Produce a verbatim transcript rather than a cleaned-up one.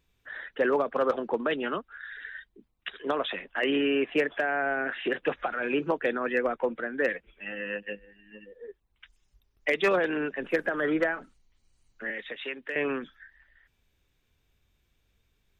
que luego apruebes un convenio, ¿no? No lo sé, hay cierta, ciertos paralelismos que no llego a comprender. Eh, ellos, en, en cierta medida, eh, se sienten